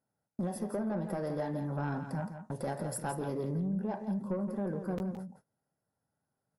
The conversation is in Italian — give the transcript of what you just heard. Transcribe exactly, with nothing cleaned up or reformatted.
Nella seconda metà degli anni novanta, al Teatro Stabile dell'Umbria incontra Luca Guadagnino.